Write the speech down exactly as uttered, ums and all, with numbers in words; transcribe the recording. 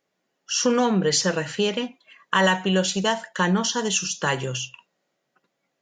Su nombre se refiere a la pilosidad canosa de sus tallos.